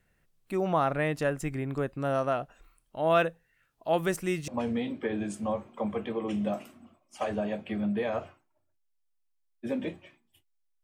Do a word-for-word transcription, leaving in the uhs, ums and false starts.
क्यों मार रहे हैं चेल्सी ग्रीन को इतना ज़्यादा? और obviously my main page is not compatible with the size I have given there, isn't it?